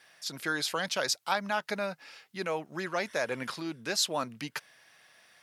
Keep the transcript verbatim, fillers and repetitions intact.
and Furious franchise, I'm not going to, you know, rewrite that and include this one because